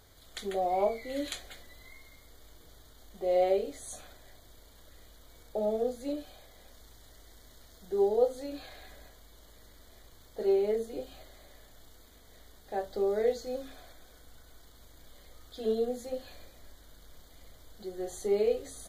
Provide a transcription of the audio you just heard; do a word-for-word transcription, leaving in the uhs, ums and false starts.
nove, dez, onze, doze, treze, quatorze, quinze, dezesseis,